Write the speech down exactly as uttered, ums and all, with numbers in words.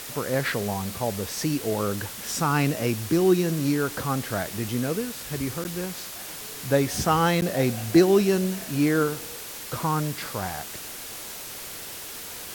upper echelon called the Sea Org sign a billion-year contract. Did you know this? Had you heard this? They sign a billion-year contract